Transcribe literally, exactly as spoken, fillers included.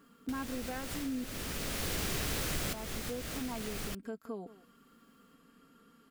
माब्रैबा जोंनि बादिबो खोनायो देंखोखौ।